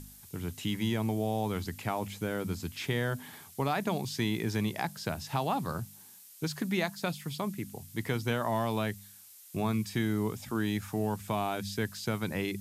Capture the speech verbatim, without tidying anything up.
There's a T V on the wall. There's a couch there. There's a chair. What I don't see is any excess. However, this could be excess for some people because there are like one, two, three, four, five, six, seven, eight,